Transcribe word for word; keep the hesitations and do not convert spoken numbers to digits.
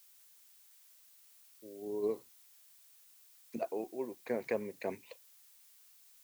و لأ، قُل ك كمّل، كمّل.